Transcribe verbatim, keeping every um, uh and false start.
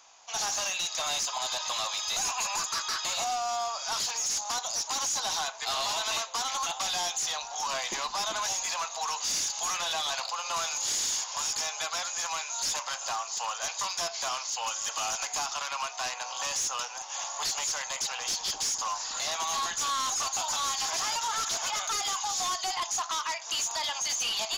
Nakaka-relate ka ngayon sa mga gantong awitin. uh, actually, para, para sa lahat, di ba? Oh, para, okay. naman, para naman balance yung buhay, di ba? Para naman hindi naman puro, puro na lang, ano, puro naman maganda. Meron din naman, syempre, downfall. And from that downfall, di ba, nagkakaroon naman tayo ng lesson which makes our next relationship strong. Eh, mga words of wisdom. Alam mo, actually, akala ko model at saka artista lang si Zia.